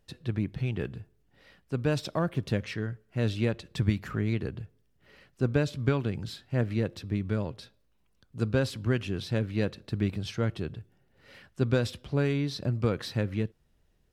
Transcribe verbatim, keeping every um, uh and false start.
to be painted. The best architecture has yet to be created. The best buildings have yet to be built. The best bridges have yet to be constructed. The best plays and books have yet